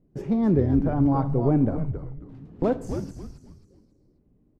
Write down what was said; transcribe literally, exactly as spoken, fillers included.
his hand in to unlock the window. Let's